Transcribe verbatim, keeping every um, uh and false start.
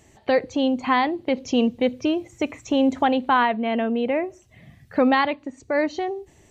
thirteen ten, fifteen fifty, sixteen twenty-five nanometers. Chromatic dispersion,